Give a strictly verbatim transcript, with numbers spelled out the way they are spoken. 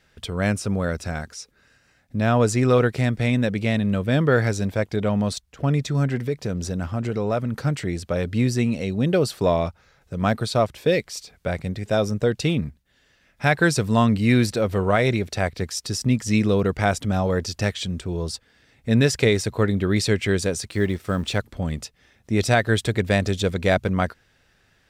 to ransomware attacks. Now, a Zloader campaign that began in November has infected almost twenty-two hundred victims in one hundred eleven countries by abusing a Windows flaw that Microsoft fixed back in two thousand thirteen. Hackers have long used a variety of tactics to sneak Zloader past malware detection tools. In this case, according to researchers at security firm Checkpoint, the attackers took advantage of a gap in Microsoft